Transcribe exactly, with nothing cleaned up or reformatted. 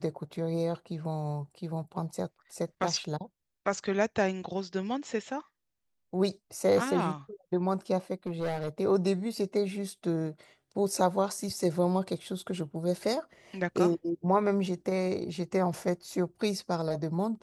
des couturières qui vont, qui vont prendre cette, cette Parce, tâche-là. parce que là, tu as une grosse demande, c'est ça? Oui, c'est, c'est juste Ah, la demande qui a fait que j'ai arrêté. Au début, c'était juste euh, pour savoir si c'est vraiment quelque chose que je pouvais faire. d'accord. Et moi-même, j'étais, j'étais en fait surprise par la demande